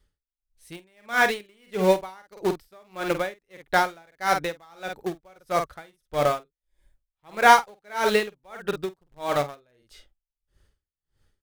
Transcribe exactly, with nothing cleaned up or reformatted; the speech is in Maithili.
सिनेमा रिलीज होबाक उत्सव मनबैत एकटा लड़का देवालक ऊपर सँ खसि पड़ल। हमरा ओकरा लेल बड्ड दुख भऽ रहल अछि।